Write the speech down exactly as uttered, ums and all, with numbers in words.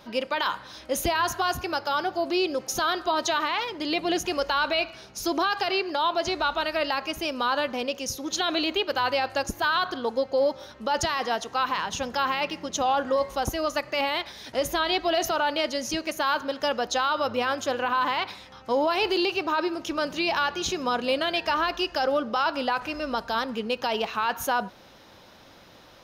गिर पड़ा। इससे आसपास के मकानों को भी नुकसान पहुंचा है। दिल्ली पुलिस के मुताबिक सुबह करीब नौ बजे बापानगर इलाके से इमारत ढहने की सूचना मिली थी। बता दें अब तक सात लोगों को बचाया जा चुका है। आशंका है कि कुछ और लोग फंसे हो सकते हैं। स्थानीय पुलिस और अन्य एजेंसियों के साथ मिलकर बचाव अभियान चल रहा है। वहीं दिल्ली की भावी मुख्यमंत्री आतिशी मरलेना ने कहा कि करोल बाग इलाके में मकान गिरने का यह हादसा